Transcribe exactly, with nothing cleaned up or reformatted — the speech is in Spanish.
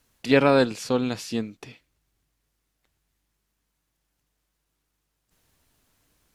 Tierra del sol naciente.